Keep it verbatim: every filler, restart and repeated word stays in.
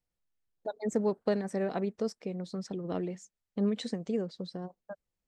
También se pu pueden hacer hábitos que no son saludables, en muchos sentidos, o sea